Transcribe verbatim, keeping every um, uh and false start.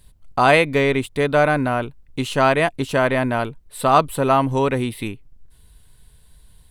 ਆਏ ਗਏ ਰਿਸ਼ਤੇਦਾਰਾਂ ਨਾਲ ਇਸ਼ਾਰਿਆਂ ਇਸ਼ਾਰਿਆਂ ਨਾਲ ਸਾਬ ਸਲਾਮ ਹੋ ਰਹੀ ਸੀ.